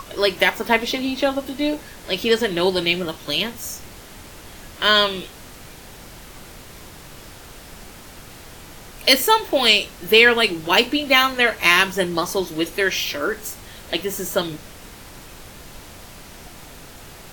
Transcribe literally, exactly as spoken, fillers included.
Like, that's the type of shit he shows up to do. Like, he doesn't know the name of the plants. Um, at some point, they're, like, wiping down their abs and muscles with their shirts. Like, this is some